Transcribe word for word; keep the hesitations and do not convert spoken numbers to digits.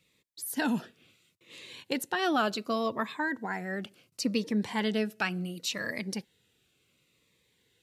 So, it's biological. We're hardwired to be competitive by nature and to